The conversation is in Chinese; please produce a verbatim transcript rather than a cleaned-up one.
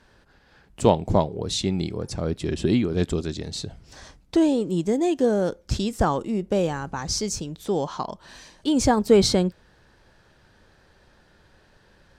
状况，我心里我才会觉得所以我在做这件事。对，你的那个提早预备啊，把事情做好，印象最深